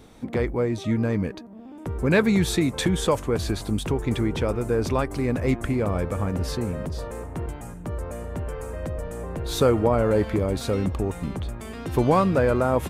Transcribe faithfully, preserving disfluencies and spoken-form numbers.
gateways, you name it. Whenever you see two software systems talking to each other, there's likely an A P I behind the scenes. So why are A P Is so important? For one, they allow for